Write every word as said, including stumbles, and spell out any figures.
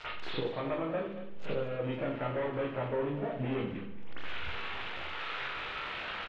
So fundamental uh, we can control by controlling the D M P.